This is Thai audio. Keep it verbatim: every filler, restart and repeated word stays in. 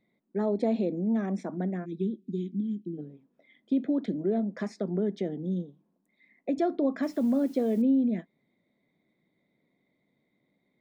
เราจะเห็นงานสัมมนาเยอะแยะมากเลยที่พูดถึงเรื่อง customer journey ไอ้เจ้าตัว customer journey เนี่ย